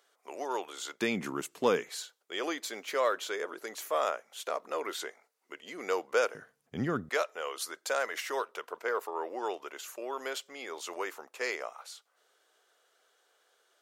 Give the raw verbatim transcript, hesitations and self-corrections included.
The world is a dangerous place. The elites in charge say everything's fine. Stop noticing. But you know better. And your gut knows that time is short to prepare for a world that is four missed meals away from chaos.